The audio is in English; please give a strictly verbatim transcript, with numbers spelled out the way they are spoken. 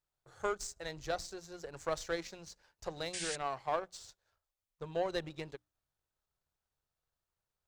hurts and injustices and frustrations to linger in our hearts, the more they begin to